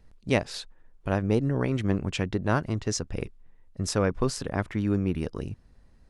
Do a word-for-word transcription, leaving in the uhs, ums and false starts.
Yes, but I've made an arrangement which I did not anticipate, and so I posted after you immediately.